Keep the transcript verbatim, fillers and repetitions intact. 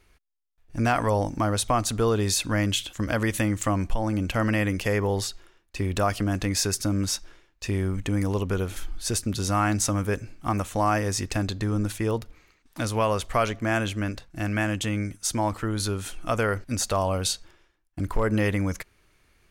In that role, my responsibilities ranged from everything from pulling and terminating cables to documenting systems to doing a little bit of system design, some of it on the fly as you tend to do in the field, as well as project management and managing small crews of other installers and coordinating with